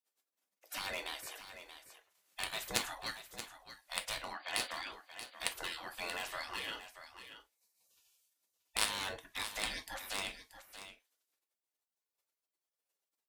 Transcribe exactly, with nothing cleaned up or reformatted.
Tiny nuts. Tiny nuts. And it's never worked. It's never worked. It didn't work in Israel. It's not working in Israel now. And I think it's perfect. Perfect.